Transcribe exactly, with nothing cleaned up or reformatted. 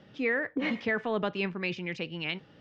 Here, be careful about the information you're taking in.